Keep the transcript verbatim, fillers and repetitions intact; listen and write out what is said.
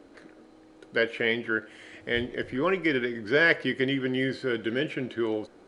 that changer. And if you want to get it exact, you can even use uh, dimension tools.